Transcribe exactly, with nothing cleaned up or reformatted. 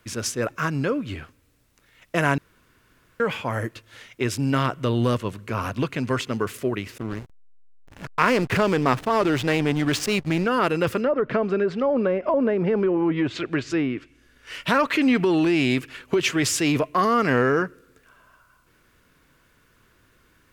Jesus said, I know you, and I know your heart is not the love of God. Look in verse number forty-three. I am come in my Father's name, and you receive me not. And if another comes in his own name, own name, him will you receive. How can you believe which receive honor